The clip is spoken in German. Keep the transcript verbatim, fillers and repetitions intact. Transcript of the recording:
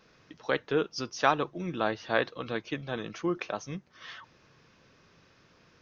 Die Projekte "Soziale Ungleichheit unter Kindern in Schulklassen"